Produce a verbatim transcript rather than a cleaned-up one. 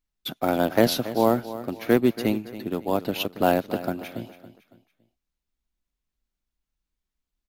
are a reservoir contributing to the water supply of the country.